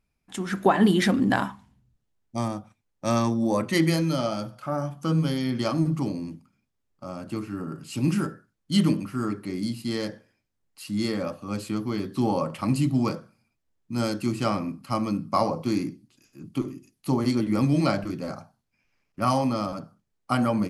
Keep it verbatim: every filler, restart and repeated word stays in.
就是管理什么的。啊，呃，我这边呢，它分为两种，呃，就是形式，一种是给一些企业和学会做长期顾问，那就像他们把我对对作为一个员工来对待啊，然后呢，按照每